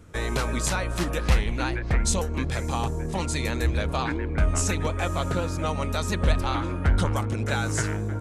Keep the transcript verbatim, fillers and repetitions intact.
And we sight through the aim like salt and pepper, Fonzie and them leather. Say whatever cause no one does it better. Corrupt and Daz.